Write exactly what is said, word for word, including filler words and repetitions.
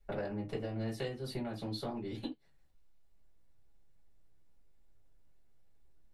Realmente ya no es eso, sino es un zombie.